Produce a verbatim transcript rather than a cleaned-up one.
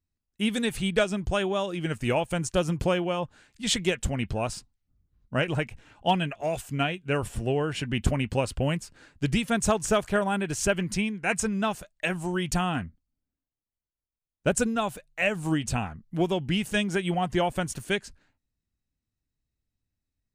Even if he doesn't play well, even if the offense doesn't play well, you should get twenty plus, right? Like on an off night, their floor should be twenty plus points. The defense held South Carolina to seventeen. That's enough every time. That's enough every time. Will there be things that you want the offense to fix?